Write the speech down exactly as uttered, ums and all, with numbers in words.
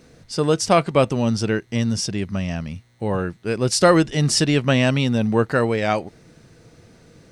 So let's talk about the ones that are in the city of Miami. Or let's start with in city of Miami and then work our way out.